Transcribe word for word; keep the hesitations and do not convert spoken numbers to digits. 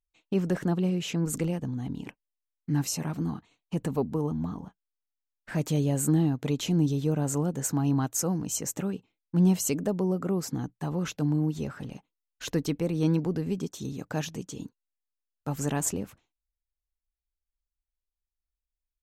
и вдохновляющим взглядом на мир. Но все равно этого было мало. Хотя я знаю причины ее разлада с моим отцом и сестрой, мне всегда было грустно от того, что мы уехали, что теперь я не буду видеть ее каждый день. Повзрослев,